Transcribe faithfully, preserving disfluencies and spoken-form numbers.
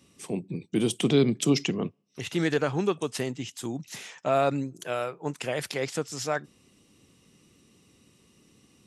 gefunden. Würdest du dem zustimmen? Ich stimme dir da hundertprozentig zu ähm, äh, und greife gleich sozusagen